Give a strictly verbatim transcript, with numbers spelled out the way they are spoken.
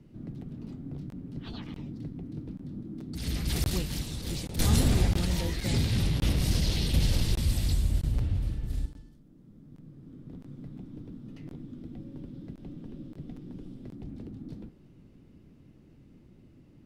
Wait, we should probably get one of those beds.